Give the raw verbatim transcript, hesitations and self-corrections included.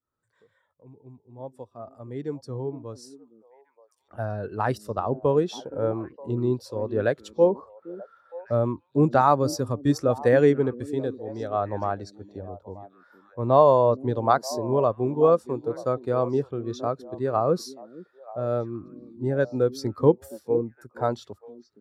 Um, um, um einfach ein Medium zu haben, was äh, leicht verdaubar ist ähm, in unserer Dialektsprache ähm, und auch was sich ein bisschen auf der Ebene befindet, wo wir auch normal diskutieren und haben. Und dann hat mir der Max in Urlaub angerufen und hat gesagt, ja Michael, wie schaut es bei dir aus? Ähm, wir hätten da etwas im Kopf und du kannst doch